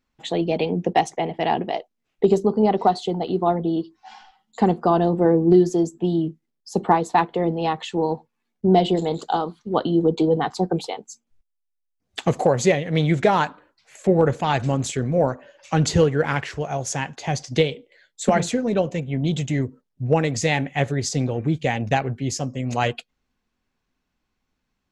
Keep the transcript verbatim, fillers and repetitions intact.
actually getting the best benefit out of it. Because looking at a question that you've already kind of gone over loses the surprise factor in the actual measurement of what you would do in that circumstance. Of course. Yeah. I mean, you've got four to five months or more until your actual LSAT test date. So mm-hmm. I certainly don't think you need to do one exam every single weekend. That would be something like